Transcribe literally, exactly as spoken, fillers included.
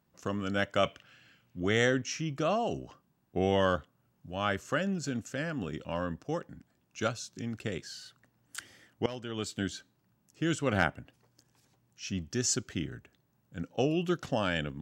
from the neck up, "Where'd she go?" or why friends and family are important, just in case. Well, dear listeners, here's what happened. She disappeared. An older client of